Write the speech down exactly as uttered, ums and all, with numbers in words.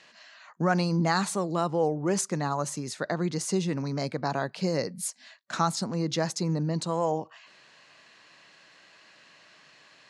running NASA-level risk analyses for every decision we make about our kids, constantly adjusting the mental